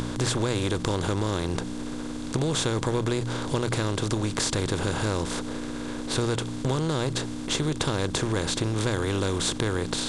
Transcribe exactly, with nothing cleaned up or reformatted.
This weighed upon her mind, the more so probably on account of the weak state of her health, so that one night she retired to rest in very low spirits.